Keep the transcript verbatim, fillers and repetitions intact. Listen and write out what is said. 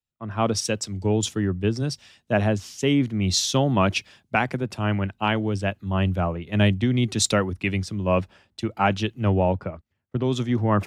on how to set some goals for your business that has saved me so much back at the time when I was at Mindvalley. And I do need to start with giving some love to Ajit Nawalka. For those of you who aren't